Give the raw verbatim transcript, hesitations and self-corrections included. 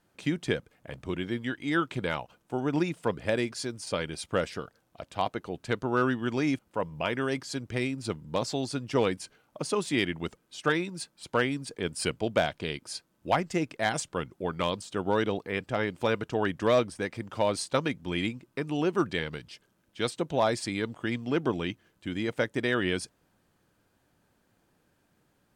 Q-tip and put it in your ear canal for relief from headaches and sinus pressure. A topical temporary relief from minor aches and pains of muscles and joints associated with strains, sprains, and simple backaches. Why take aspirin or non-steroidal anti-inflammatory drugs that can cause stomach bleeding and liver damage? Just apply C M cream liberally to the affected areas